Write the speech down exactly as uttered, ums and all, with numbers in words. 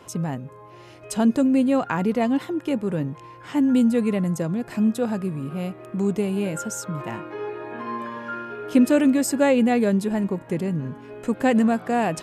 하지만 전통 민요 아리랑을 함께 부른 한 민족이라는 점을 강조하기 위해 무대에 섰습니다. 김철은 교수가 이날 연주한 곡들은 북한 음악가